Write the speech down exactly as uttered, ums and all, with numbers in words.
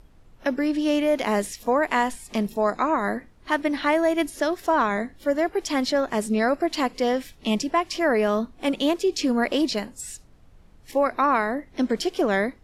abbreviated as four S and four R, have been highlighted so far for their potential as neuroprotective, antibacterial, and anti-tumor agents. four R, in particular,